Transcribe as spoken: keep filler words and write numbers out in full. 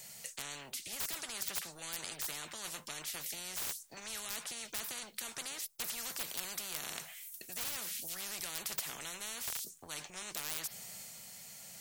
And his company is just one example of a bunch of these Miyawaki method companies. If you look at India, they have really gone to town on this. Like Mumbai is